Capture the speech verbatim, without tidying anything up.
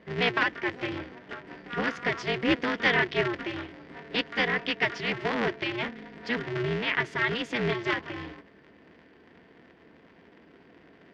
में बात करते हैं। ठोस कचरे भी दो तरह के होते हैं। एक तरह के कचरे वो होते हैं जो भूमि में आसानी से मिल जाते हैं